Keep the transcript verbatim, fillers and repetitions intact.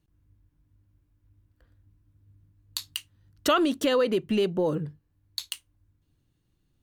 Tomike wey dey play ball